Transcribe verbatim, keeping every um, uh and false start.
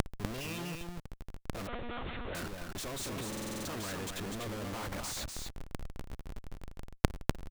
name of Aphra is also songwriter to Mother Bacchus.